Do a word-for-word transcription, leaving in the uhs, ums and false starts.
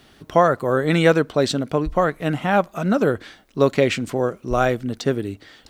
park or any other place in a public park and have another location for live nativity.